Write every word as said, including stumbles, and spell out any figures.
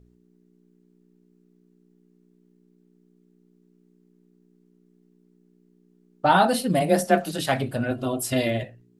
বাংলাদেশের mega star তো হচ্ছে শাকিব খান, এটা তো হচ্ছে